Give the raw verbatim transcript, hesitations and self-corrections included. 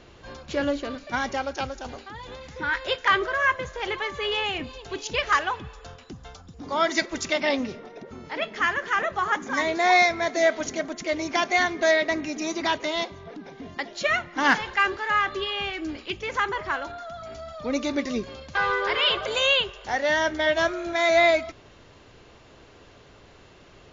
चलो चलो हाँ चलो चलो चलो। हाँ एक काम करो, आप इस थैले पर से ये पुचके खा लो। कौन से पुचके खाएंगे? अरे खा लो खा लो, बहुत सारे। नहीं नहीं, मैं तो ये पुचके पुचके नहीं खाते, हम तो ये ढंग की चीज खाते हैं। अच्छा हाँ। एक काम करो, आप ये इडली सांभर खा लो। कौन की इडली? अरे इडली। अरे मैडम मैं ये